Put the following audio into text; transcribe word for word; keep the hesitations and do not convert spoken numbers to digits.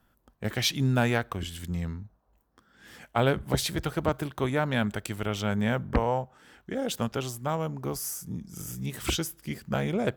Jakaś inna jakość w nim. Ale właściwie to chyba tylko ja miałem takie wrażenie, bo wiesz, no też znałem go z, z nich wszystkich najlepiej.